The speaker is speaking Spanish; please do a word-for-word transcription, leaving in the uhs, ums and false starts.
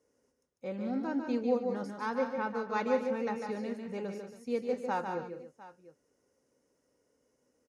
El mundo antiguo nos ha dejado varias relaciones de los siete sabios.